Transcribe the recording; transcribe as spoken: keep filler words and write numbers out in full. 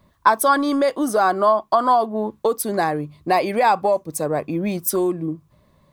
Atọ n'ime ụzọ anọ ọnụọgụ otu narị na iri abụọ pụtara iri itoolu.